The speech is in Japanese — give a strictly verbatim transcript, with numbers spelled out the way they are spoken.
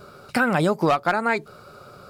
期間がよくわからない。